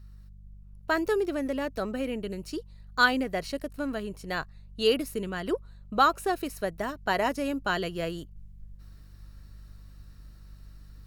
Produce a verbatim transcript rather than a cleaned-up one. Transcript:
పంతొమ్మిది వందల తొంభై రెండు నుంచి ఆయన దర్శకత్వం వహించిన ఏడు సినిమాలు బాక్సాఫీస్ వద్ద పరాజయం పాలయ్యాయి.